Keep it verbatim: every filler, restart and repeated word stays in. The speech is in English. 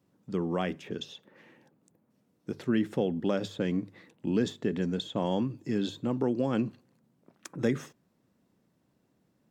the righteous. The threefold blessing listed in the psalm is, number one, they